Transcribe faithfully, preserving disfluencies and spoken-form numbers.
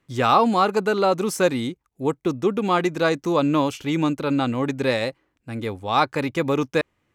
ಯಾವ್ ಮಾರ್ಗದಲ್ಲಾದ್ರೂ ಸರಿ ಒಟ್ಟು ದುಡ್ಡ್ ಮಾಡಿದ್ರಾಯ್ತು ಅನ್ನೋ ಶ್ರೀಮಂತ್ರನ್ನ ನೋಡಿದ್ರೆ ನಂಗೆ ವಾಕರಿಕೆ ಬರುತ್ತೆ.